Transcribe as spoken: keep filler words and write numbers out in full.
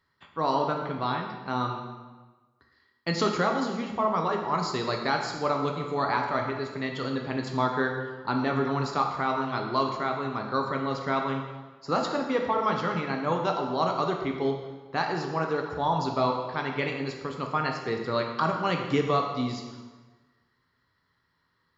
for all of them combined. Um, and so travel is a huge part of my life, honestly. Like that's what I'm looking for after I hit this financial independence marker. I'm never going to stop traveling. I love traveling. My girlfriend loves traveling. So that's going to be a part of my journey. And I know that a lot of other people, that is one of their qualms about kind of getting in this personal finance space. They're like, I don't want to give up these